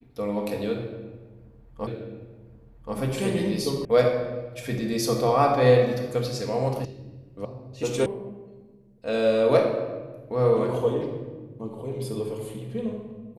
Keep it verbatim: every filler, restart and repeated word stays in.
dans le Grand Canyon. En fait, tu fais des descentes. Ouais, tu fais des descentes en rappel, des trucs comme ça, c'est vraiment très. Si je te... Euh, ouais. Ouais, ouais, ouais. Incroyable. Incroyable, ça doit faire flipper, non?